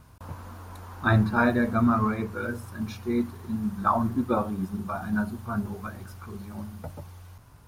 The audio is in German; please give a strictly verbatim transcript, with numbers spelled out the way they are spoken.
Ein Teil der Gamma-Ray-Bursts entsteht in blauen Überriesen bei einer Supernova-Explosion.